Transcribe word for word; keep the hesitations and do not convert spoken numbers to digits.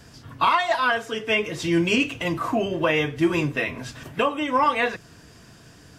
I honestly think it's a unique and cool way of doing things. Don't get me wrong, as